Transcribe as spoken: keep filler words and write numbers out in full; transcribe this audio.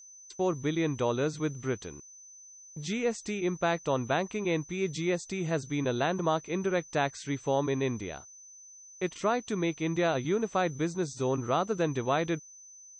four billion dollars with Britain. G S T impact on banking. N P A G S T has been a landmark indirect tax reform in India. It tried to make India a unified business zone rather than divided.